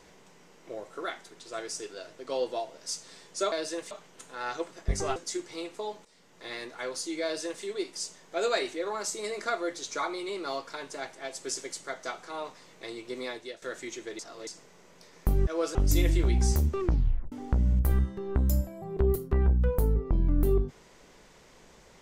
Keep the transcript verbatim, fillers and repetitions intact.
more correct, which is obviously the, the goal of all this. So, guys, I uh, hope it makes it not too painful, and I will see you guys in a few weeks. By the way, if you ever want to see anything covered, just drop me an email, contact at specifics prep dot com, and you can give me an idea for a future video. That wasn't. See you in a few weeks.